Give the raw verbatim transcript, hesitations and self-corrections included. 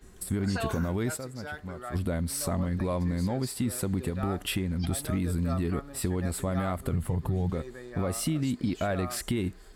Сверните тоновые, значит, мы обсуждаем самые главные новости и события блокчейн-индустрии за неделю. Сегодня с вами авторы форклога Василий и Алекс Кей.